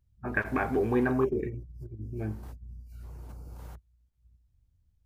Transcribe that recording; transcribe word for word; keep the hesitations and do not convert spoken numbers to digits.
Và các bạn bốn mươi năm mươi tuổi. Vâng.